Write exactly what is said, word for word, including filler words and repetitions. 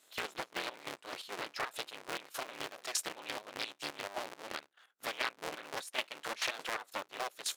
You've not been into a human trafficking ring. Following the testimony of an eighteen-year-old woman, the young woman was taken to a shelter after the office